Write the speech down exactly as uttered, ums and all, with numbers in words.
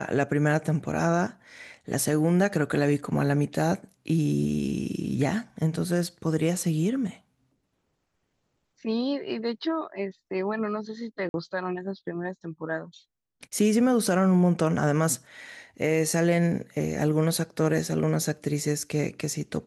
la primera temporada. La segunda creo que la vi como a la mitad y ya, entonces podría seguirme. Sí, y de hecho, este, bueno, no sé si te gustaron esas primeras temporadas. Sí, sí me gustaron un montón. Además, eh, salen eh, algunos actores, algunas actrices que, que sí topo